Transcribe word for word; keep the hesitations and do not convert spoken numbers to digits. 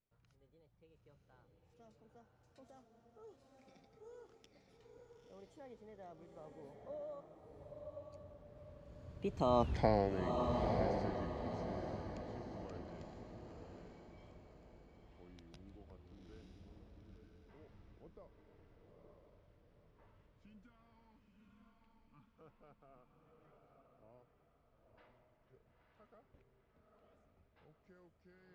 근데 니네 되게 귀엽다. 자, 꼼짝, 꼼짝. 우리 친하게 지내자. 물도 하고. 피터. 어, 타가? 오케이 오케이.